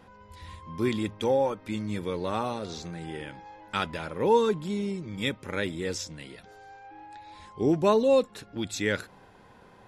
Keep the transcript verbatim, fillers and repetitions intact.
Были топи невылазные, а дороги непроездные. У болот у тех